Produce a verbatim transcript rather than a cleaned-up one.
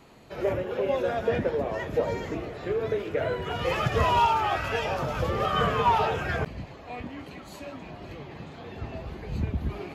Running in the second last place, the two amigos. Oh, you can send it.